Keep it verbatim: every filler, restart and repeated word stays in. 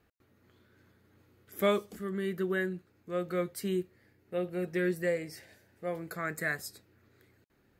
Vote for me to win Logo T Logo Thursdays voting contest.